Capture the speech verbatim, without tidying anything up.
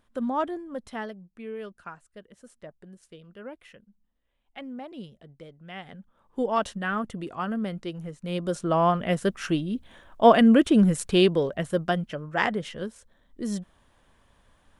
The modern metallic burial casket is a step in the same direction, and many a dead man who ought now to be ornamenting his neighbor's lawn as a tree or enriching his table as a bunch of radishes is